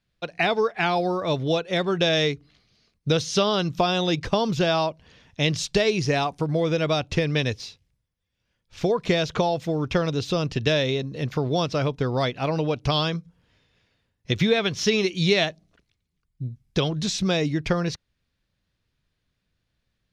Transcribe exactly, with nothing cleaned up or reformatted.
whatever hour of whatever day, the sun finally comes out and stays out for more than about ten minutes. Forecast call for return of the sun today, and, and for once, I hope they're right. I don't know what time. If you haven't seen it yet, don't dismay. Your turn is